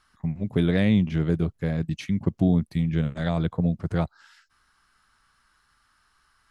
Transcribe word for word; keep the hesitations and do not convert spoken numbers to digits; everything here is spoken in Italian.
comunque il range vedo che è di cinque punti in generale, comunque tra